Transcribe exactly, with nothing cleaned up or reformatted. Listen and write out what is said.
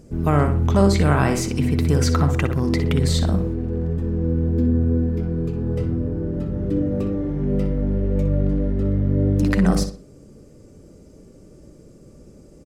or close your eyes if it feels comfortable to do so. You can also